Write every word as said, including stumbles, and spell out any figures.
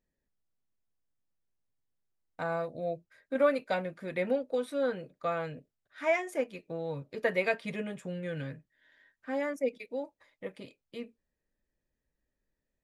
아 오 그러니까는 그 레몬꽃은 그러니깐 하얀색이고 일단 내가 기르는 종류는 하얀색이고 이렇게 잎